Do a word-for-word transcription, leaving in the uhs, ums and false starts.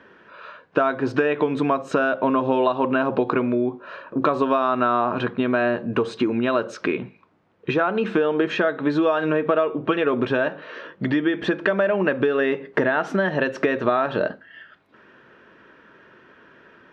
tak zde je konzumace onoho lahodného pokrmu ukazována, řekněme, dosti umělecky. Žádný film by však vizuálně nevypadal úplně dobře, kdyby před kamerou nebyly krásné herecké tváře.